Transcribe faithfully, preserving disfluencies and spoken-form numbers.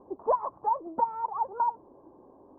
Just as bad as my...